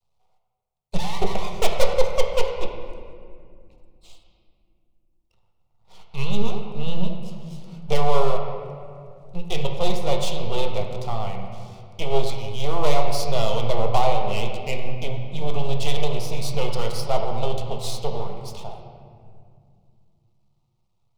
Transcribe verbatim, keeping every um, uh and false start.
mm-hmm, mm-hmm. There were, in the place that she lived at the time, it was year-round snow, and they were by a lake, and, and you would legitimately see snowdrifts that were multiple stories tall.